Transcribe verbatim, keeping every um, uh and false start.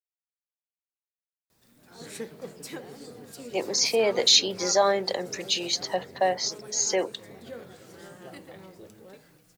It was here that she designed and produced her first silk